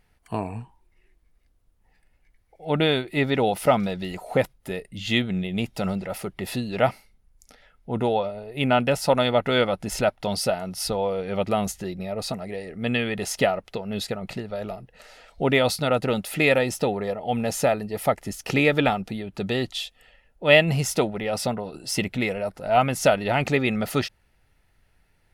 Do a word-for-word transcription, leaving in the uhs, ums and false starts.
Ja. Och nu är vi då framme vid sjätte juni nittonhundrafyrtiofyra. Och då, innan dess har de ju varit och övat i Slapton Sands och övat landstigningar och sådana grejer. Men nu är det skarpt då, nu ska de kliva i land. Och det har snurrat runt flera historier om när Salinger faktiskt klev i land på Utah Beach. Och en historia som då cirkulerar att ja, men Salinger, han klev in med första